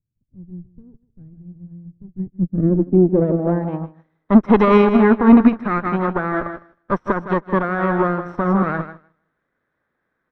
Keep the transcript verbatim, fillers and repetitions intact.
It is so exciting, and I am so grateful for all the things that I'm learning. And today we are going to be talking about a subject that I love so much.